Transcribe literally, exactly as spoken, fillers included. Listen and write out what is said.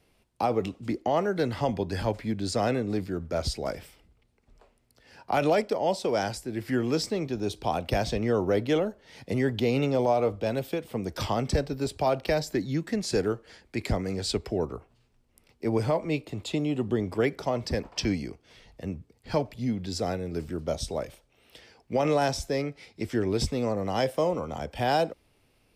I would be honored and humbled to help you design and live your best life. I'd like to also ask that if you're listening to this podcast and you're a regular and you're gaining a lot of benefit from the content of this podcast, that you consider becoming a supporter. It will help me continue to bring great content to you and help you design and live your best life. One last thing, if you're listening on an iPhone or an iPad